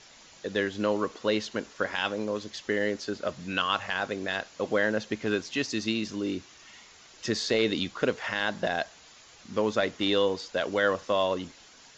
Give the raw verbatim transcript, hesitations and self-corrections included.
there's no replacement for having those experiences of not having that awareness, because it's just as easily to say that you could have had that, those ideals, that wherewithal, you